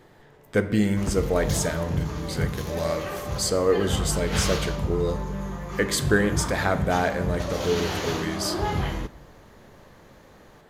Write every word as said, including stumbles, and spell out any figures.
the beings of like sound and music and love. So it was just like such a cool experience to have that in like the Holy of Holies.